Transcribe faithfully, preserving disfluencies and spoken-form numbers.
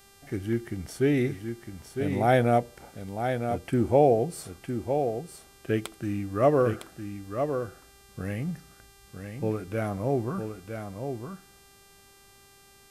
As you can see, as you can see, and line up and line up the two holes. The two holes. Take the rubber, take the rubber ring, ring. Pull it down over. Pull it down over.